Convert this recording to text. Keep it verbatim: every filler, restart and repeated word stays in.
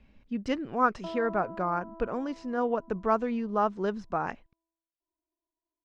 You didn't want to hear about God, but only to know what the brother you love lives by.